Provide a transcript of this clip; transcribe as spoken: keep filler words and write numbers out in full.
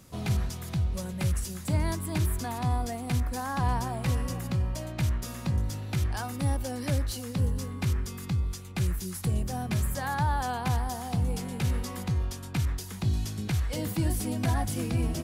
What makes you dance and smile and cry? I'll never hurt you if you stay by my side. If you see my tears